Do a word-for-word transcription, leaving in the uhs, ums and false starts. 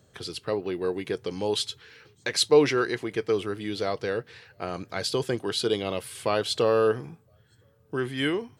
because it's probably where we get the most exposure if we get those reviews out there. Um, I still think we're sitting on a five-star review.